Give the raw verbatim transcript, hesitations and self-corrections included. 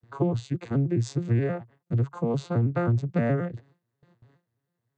Of course it can be severe, but of course I'm bound to bear it.